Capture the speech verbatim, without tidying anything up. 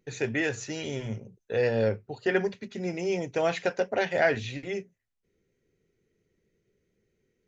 perceber, assim, é, porque ele é muito pequenininho, então acho que até para reagir